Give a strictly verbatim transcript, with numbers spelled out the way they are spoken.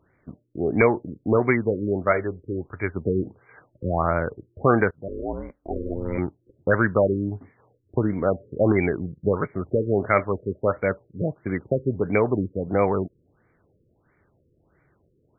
no nobody that we invited to participate uh, turned us down. Um, everybody pretty much, I mean, there were some scheduling conflicts and stuff, that's, that's to be expected, but nobody said no. We're